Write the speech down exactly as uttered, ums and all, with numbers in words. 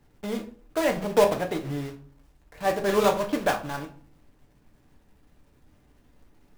นี้ก็เห็นทำตัวปกติดีใครจะไปรู้เราเขาคิดแบบนั้น